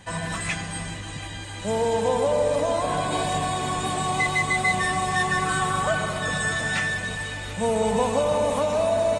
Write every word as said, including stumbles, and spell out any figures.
Oh, oh, oh, oh.